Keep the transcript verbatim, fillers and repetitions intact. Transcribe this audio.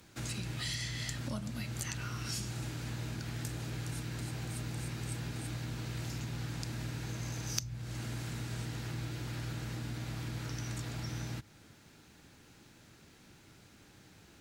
If you want to wipe that off.